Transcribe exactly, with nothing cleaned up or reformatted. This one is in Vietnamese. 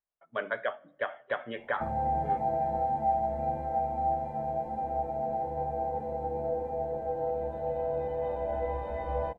mình phải cập cập cập nhật cập.